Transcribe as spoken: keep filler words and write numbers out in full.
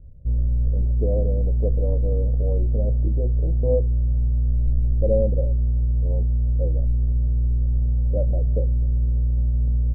and scale it in or flip it over, or you can actually just insert, ba-dam, ba-dam. Well, there you go. So that's my fix.